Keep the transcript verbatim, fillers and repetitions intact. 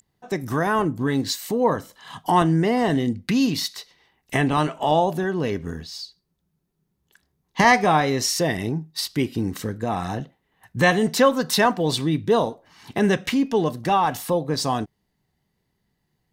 the ground brings forth, on man and beast, and on all their labors. Haggai is saying, speaking for God, that until the temple's rebuilt and the people of God focus on